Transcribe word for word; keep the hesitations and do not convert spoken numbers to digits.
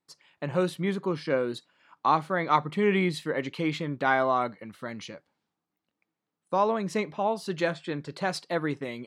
and hosts musical shows offering opportunities for education, dialogue, and friendship. Following Saint Paul's suggestion to test everything